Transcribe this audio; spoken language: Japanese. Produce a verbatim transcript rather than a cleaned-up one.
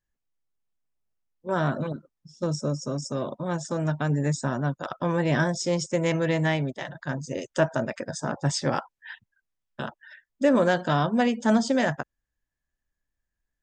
まあ、うん。そうそうそうそう。まあ、そんな感じでさ、なんか、あんまり安心して眠れないみたいな感じだったんだけどさ、私は。あでもなんか、あんまり楽しめなかった。